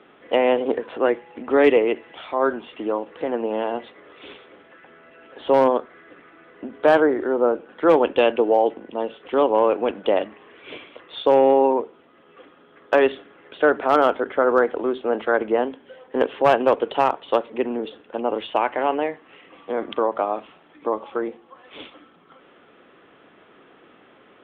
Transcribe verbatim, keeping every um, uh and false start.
and it's like grade eight, hardened steel, pain in the ass. So battery or the drill went dead. DeWalt, nice drill though, it went dead. So I just started pounding on it to try to break it loose, and then tried again, and it flattened out the top, so I could get a new another socket on there, and it broke off, broke free.